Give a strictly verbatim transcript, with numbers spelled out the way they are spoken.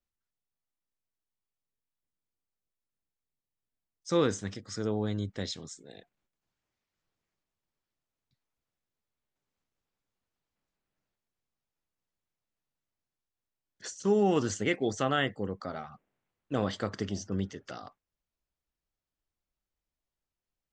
そうですね。結構それで応援に行ったりしますね。そうですね。結構幼い頃から、のは比較的ずっと見てた